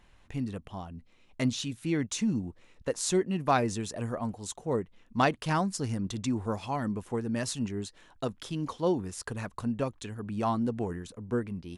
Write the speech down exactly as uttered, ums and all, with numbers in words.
depended upon, and she feared, too, that certain advisers at her uncle's court might counsel him to do her harm before the messengers of King Clovis could have conducted her beyond the borders of Burgundy.